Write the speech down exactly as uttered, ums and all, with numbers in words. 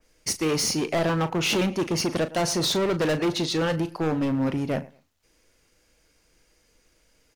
stessi erano coscienti che si trattasse solo della decisione di come morire.